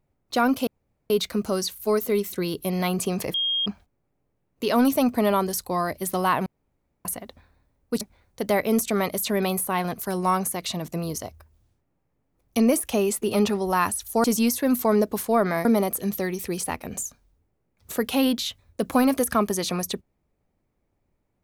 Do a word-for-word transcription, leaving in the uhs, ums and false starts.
John Cage composed four thirty-three in nineteen fifty. The only thing printed on the score is the Latin acid, which means that their instrument is to remain silent for a long section of the music. In this case, the interval lasts four, which is used to inform the performer, four minutes and thirty-three seconds. For Cage, the point of this composition was to